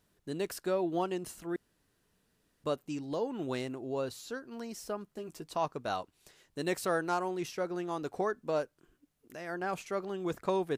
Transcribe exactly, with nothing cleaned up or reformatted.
The Knicks go one and three, but the lone win was certainly something to talk about. The Knicks are not only struggling on the court, but they are now struggling with COVID.